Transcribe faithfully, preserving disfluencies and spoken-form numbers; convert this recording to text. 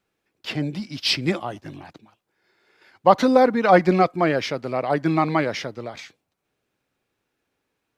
Kendi içini aydınlatmalı. Batılılar bir aydınlatma yaşadılar, aydınlanma yaşadılar.